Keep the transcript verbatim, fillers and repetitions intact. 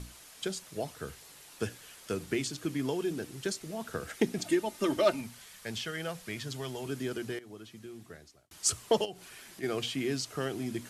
just walk her. The, the bases could be loaded, and just walk her. Give up the run. And sure enough, bases were loaded the other day. What does she do? Grand slam. So, you know, she is currently the